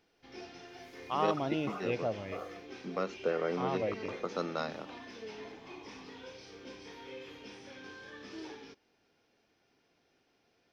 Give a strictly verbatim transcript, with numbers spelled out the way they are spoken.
हाँ मनीष देखा भाई। मस्त है भाई, हाँ मुझे भाई बहुत देखा। पसंद आया।